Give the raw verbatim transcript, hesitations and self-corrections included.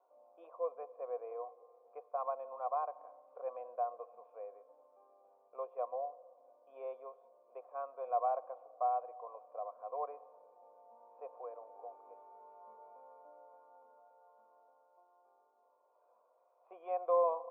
hijos de Zebedeo, que estaban en una barca remendando sus redes. Los llamó y ellos, dejando en la barca a su padre con los trabajadores, se fueron con Jesús. Siguiendo